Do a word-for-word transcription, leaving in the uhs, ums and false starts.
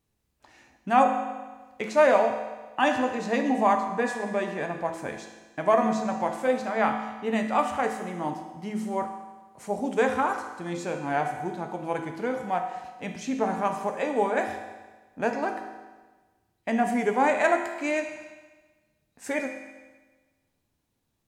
Nou, ik zei al, eigenlijk is hemelvaart best wel een beetje een apart feest. En waarom is het een apart feest? Nou ja, je neemt afscheid van iemand die voor, voor goed weggaat. Tenminste, nou ja, voor goed, hij komt wel een keer terug. Maar in principe, hij gaat voor eeuwig weg. Letterlijk. En dan vieren wij elke keer veertig...